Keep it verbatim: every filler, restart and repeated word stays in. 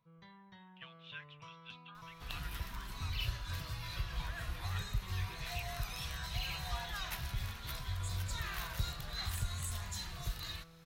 Guilt six was disturbing modern